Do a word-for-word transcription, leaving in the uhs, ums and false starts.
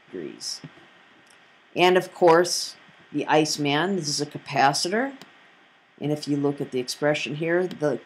degrees. And of course, the Iceman, this is a capacitor. And if you look at the expression here, the